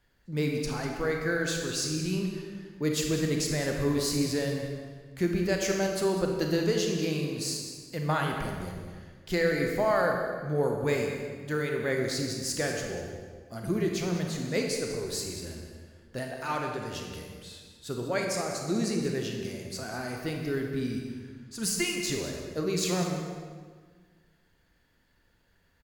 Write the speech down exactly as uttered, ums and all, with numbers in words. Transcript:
maybe tiebreakers for seeding, which with an expanded postseason could be detrimental, but the division games, in my opinion, carry far more weight during a regular season schedule on who determines who makes the postseason than out-of-division games. So the White Sox losing division games, I, I think there would be some sting to it, at least from